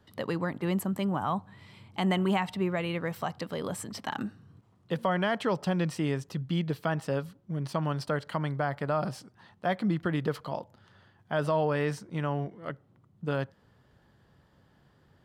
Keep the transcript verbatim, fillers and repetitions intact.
that we weren't doing something well. And then we have to be ready to reflectively listen to them. If our natural tendency is to be defensive when someone starts coming back at us, that can be pretty difficult. As always, you know, uh, the